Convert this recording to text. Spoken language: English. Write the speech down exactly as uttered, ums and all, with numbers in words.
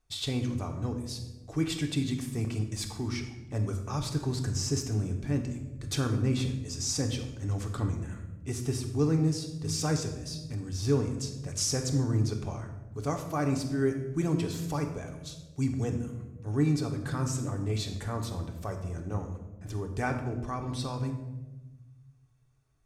change without notice. Quick strategic thinking is crucial, and with obstacles consistently impending, determination is essential in overcoming them. It's this willingness, decisiveness, and resilience that sets Marines apart. With our fighting spirit, we don't just fight battles, we win them. Marines are the constant our nation counts on to fight the unknown, and through adaptable problem solving,